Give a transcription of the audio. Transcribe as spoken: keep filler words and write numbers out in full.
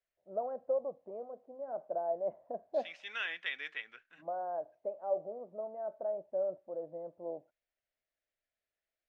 não é todo tema que me atrai, né? Sim, sim, não, eu entendo, eu entendo. Mas tem, alguns não me atraem tanto, por exemplo,